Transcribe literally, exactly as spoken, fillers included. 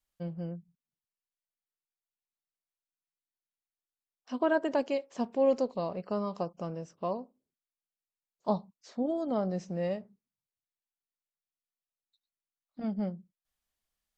うんうん。函館だけ札幌とか行かなかったんですか？あ、そうなんですね。うんうん。